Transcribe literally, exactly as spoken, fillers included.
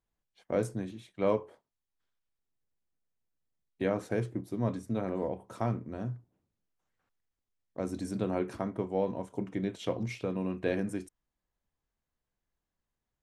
Ich weiß nicht, ich glaube, ja, safe gibt es immer, die sind dann halt aber auch krank, ne? Also die sind dann halt krank geworden aufgrund genetischer Umstände und in der Hinsicht